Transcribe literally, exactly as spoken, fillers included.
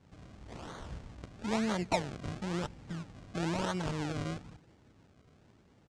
เรื่องงานแต่งเนี่ยมีหน้ามาเลย